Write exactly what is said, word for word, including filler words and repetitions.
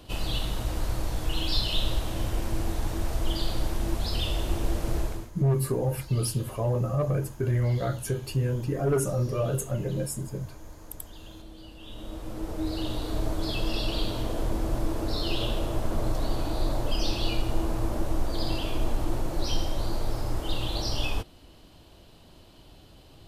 Nur zu oft müssen Frauen Arbeitsbedingungen akzeptieren, die alles andere als angemessen sind.